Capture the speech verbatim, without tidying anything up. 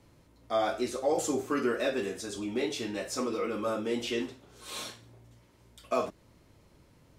uh, is also further evidence, as we mentioned, that some of the ulama mentioned of